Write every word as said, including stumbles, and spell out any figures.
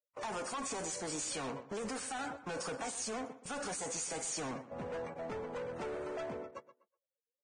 À votre entière disposition. Les dauphins, notre passion, votre satisfaction.